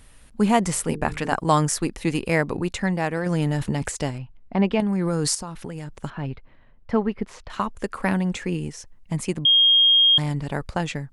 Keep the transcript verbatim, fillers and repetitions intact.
We had to sleep after that long sweep through the air, but we turned out early enough next day, and again we rose softly up the height, till we could top the crowning trees and see the land at our pleasure.